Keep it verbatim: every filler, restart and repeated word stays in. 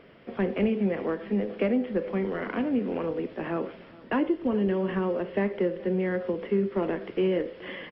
Find anything that works, and it's getting to the point where I don't even want to leave the house. I just want to know how effective the Miracle two product is.